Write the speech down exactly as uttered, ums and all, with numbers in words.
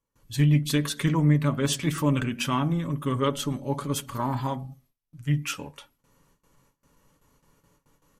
Sie liegt sechs Kilometer westlich von Říčany und gehört zum Okres Praha-východ.